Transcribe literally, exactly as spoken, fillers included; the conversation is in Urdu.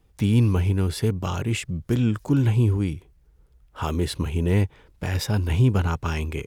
تین مہینوں سے بارش بالکل نہیں ہوئی۔ ہم اس مہینے پیسہ نہیں بنا پائیں گے۔